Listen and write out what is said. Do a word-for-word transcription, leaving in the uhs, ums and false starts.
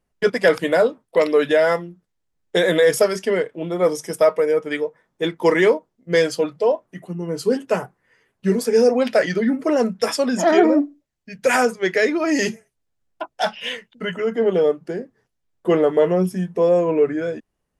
Fíjate que al final, cuando ya, en en esa vez que me, una de las veces que estaba aprendiendo, te digo, él corrió, me soltó y cuando me suelta, yo no sabía dar vuelta y doy un volantazo a la izquierda y tras, me caigo y recuerdo que me levanté con la mano así toda dolorida